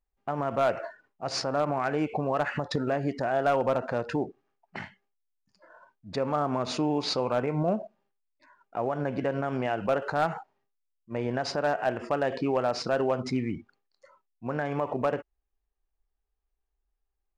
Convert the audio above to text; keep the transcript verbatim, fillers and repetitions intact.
أما بعد السلام alaikum wa rahmatullahi ta'ala wa barakatuh. Jama'a masu sauraron mu a wannan gidan nan mai albarka mai nasara Al-Falaki wal Asrar One T V, muna yi maku barka